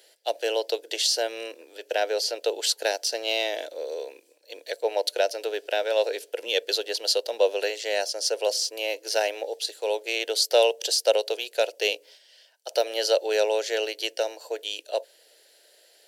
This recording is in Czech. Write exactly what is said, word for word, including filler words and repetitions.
A bylo to, když jsem, vyprávěl jsem to už zkráceně, jako mockrát jsem to vyprávěl, i v první epizodě jsme se o tom bavili, že já jsem se vlastně k zájmu o psychologii dostal přes tarotové karty a tam mě zaujalo, že lidi tam chodí a